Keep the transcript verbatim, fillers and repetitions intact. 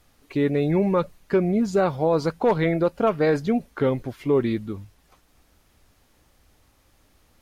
que nem uma camisa rosa correndo através de um campo florido.